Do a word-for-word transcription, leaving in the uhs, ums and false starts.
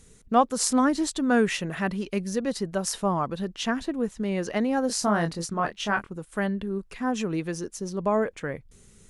Not the slightest emotion had he exhibited thus far, but had chatted with me as any other scientist might chat with a friend who casually visits his laboratory.